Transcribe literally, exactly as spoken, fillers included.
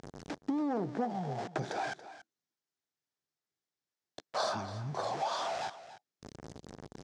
不报不得，很可怕了。